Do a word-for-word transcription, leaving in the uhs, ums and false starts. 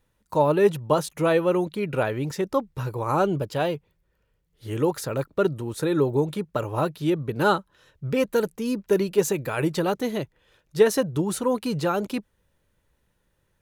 College बस ड्राइवरों की ड्राइविंग से तो भगवान बचाए। ये लोग सड़क पर दूसरे लोगों की परवाह किए बिना बेतरतीब तरीके से गाड़ी चलाते हैं, जैसे दूसरों की जान की